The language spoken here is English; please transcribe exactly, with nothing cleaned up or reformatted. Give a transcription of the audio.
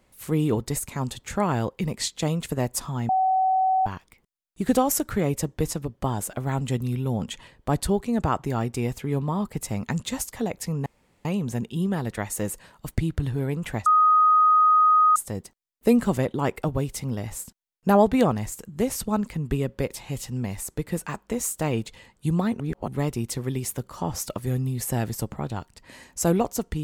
free or discounted trial in exchange for their time back. You could also create a bit of a buzz around your new launch by talking about the idea through your marketing and just collecting names and email addresses of people who are interested. Think of it like a waiting list. Now, I'll be honest, this one can be a bit hit and miss because at this stage, you might be ready to release the cost of your new service or product. So lots of people